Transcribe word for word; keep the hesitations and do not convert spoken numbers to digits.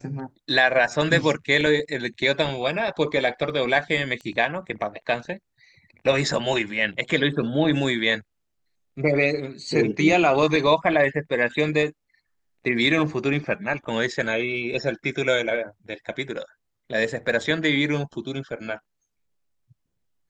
La razón de por qué lo, el quedó tan buena es porque el actor de doblaje mexicano, que en paz descanse, lo hizo muy bien. Es que lo hizo muy, muy bien. De- de- sentía Sí, la voz de Gohan, la desesperación de, de vivir en un futuro infernal, como dicen ahí, es el título de la- del capítulo. La desesperación de vivir en un futuro infernal.